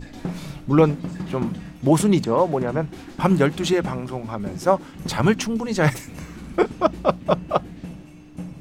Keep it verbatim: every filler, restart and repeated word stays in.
물론 좀 모순이죠. 뭐냐면 밤 열두 시에 방송하면서 잠을 충분히 자야 된다.